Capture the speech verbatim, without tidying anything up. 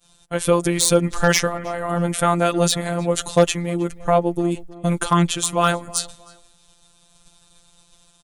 I felt a sudden pressure on my arm and found that Lessingham was clutching me with probably unconscious violence.